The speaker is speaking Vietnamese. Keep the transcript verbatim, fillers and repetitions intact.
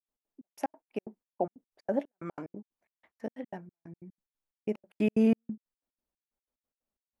Sách, kiểu, cũng sở thích mạnh, sở thích làm mạnh, đi tập gym.